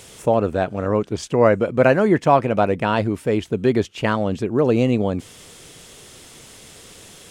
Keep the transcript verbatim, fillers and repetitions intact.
thought of that when I wrote the story. But but I know you're talking about a guy who faced the biggest challenge that really anyone